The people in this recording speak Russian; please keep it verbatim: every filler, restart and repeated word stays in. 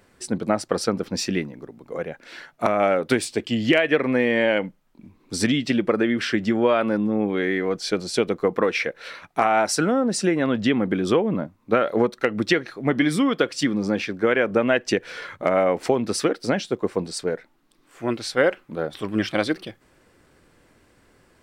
на пятнадцать процентов населения, грубо говоря. А, то есть такие ядерные зрители, продавившие диваны, ну и вот все, все такое прочее. А остальное население, оно демобилизовано. Да? Вот как бы тех мобилизуют активно, значит, говорят, донатьте э, фонд СВР. Ты знаешь, что такое фонд СВР? Фонд СВР? Да. Служба внешней разведки?